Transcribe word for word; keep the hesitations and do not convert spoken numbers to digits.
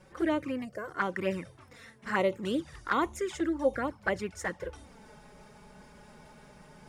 खुराक लेने का आग्रह। भारत में आज से शुरू होगा बजट सत्र।